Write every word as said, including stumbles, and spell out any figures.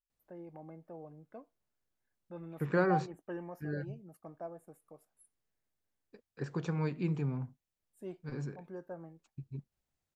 este momento bonito, donde nos Pero claro, juntaba es- mis primos y a mí eh, y nos contaba esas cosas. escucha muy íntimo. Sí, Es- completamente.